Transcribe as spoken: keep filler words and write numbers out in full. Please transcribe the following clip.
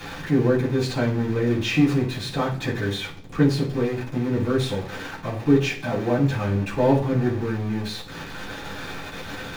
Your work at this time related chiefly to stock tickers, principally the Universal, of which at one time twelve hundred were in use.